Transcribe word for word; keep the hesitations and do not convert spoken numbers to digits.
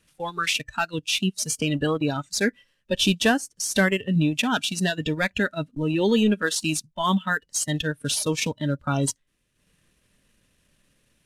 former Chicago Chief Sustainability Officer, but she just started a new job. She's now the director of Loyola University's Baumhart Center for Social Enterprise.